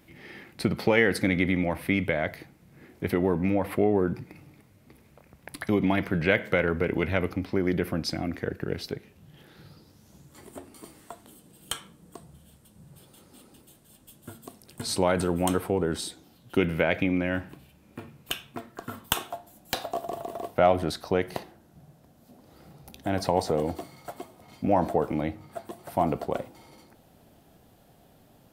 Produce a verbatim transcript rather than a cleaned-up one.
To the player, it's going to give you more feedback. If it were more forward, it would might project better, but it would have a completely different sound characteristic. Slides are wonderful. There's good vacuum there. Valves just click. And it's also, more importantly, fun to play.